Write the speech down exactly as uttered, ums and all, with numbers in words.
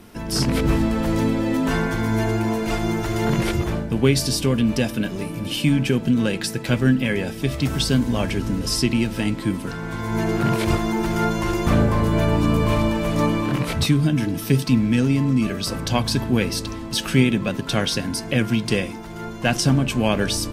The waste is stored indefinitely in huge open lakes that cover an area fifty percent larger than the city of Vancouver. two hundred fifty million liters of toxic waste is created by the tar sands every day. That's how much water